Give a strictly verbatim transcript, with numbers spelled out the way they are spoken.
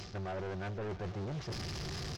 நம்ம அவரது நண்பரை பற்றியும்